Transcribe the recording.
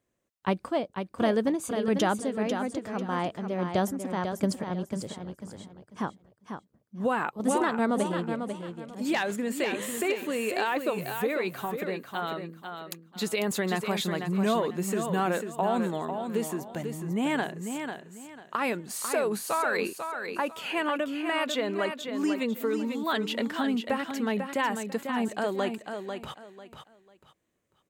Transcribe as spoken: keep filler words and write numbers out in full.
I'd quit. I'd quit. But I live in a city where jobs are very hard to come by, and there are dozens of applicants for any position. Help. Help. Wow. Well, this wow. is not normal behavior. Not normal behavior. Yeah, I was going to say, yeah, safely, say, safely, I feel very, I feel confident, very confident um, just answering just that question like, question no, like, this no, is not this at all normal. This is bananas. bananas. I am so I am sorry. So sorry. I cannot I imagine, like, leaving like, for leaving lunch and coming back to my desk to find a, like,